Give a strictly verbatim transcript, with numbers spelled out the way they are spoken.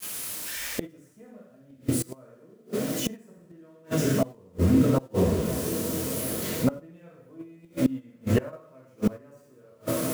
Эти схемы они усваивают через определенные технологии. Например, вы и я, также моя